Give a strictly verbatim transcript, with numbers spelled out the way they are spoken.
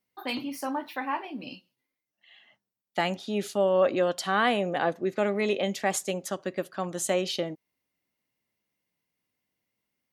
Thank you so much for having me. Thank you for your time. I've, we've got a really interesting topic of conversation.